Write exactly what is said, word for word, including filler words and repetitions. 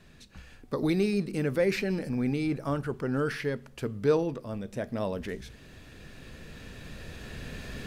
But we need innovation and we need entrepreneurship to build on the technologies.